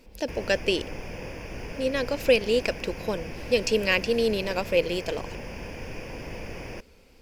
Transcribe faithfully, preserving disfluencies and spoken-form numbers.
แต่ปกตินี่นาก็เฟรนลี่กับทุกคนอย่างทีมงานที่นี่นี่นาก็เฟรนลี่ตลอด